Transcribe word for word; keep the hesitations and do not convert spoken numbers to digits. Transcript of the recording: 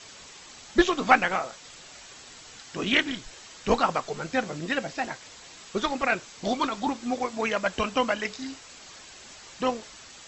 biso to vanda kaka to yebi to ka ba commentaire ba mindele ba sala vous comprenez vous mona groupe moko boya ba tonton ba leki donc